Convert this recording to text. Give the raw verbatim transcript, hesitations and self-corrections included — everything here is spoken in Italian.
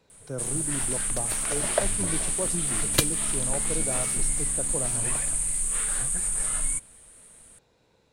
terribili blockbuster, ecco invece qua si colleziona opere d'arte spettacolari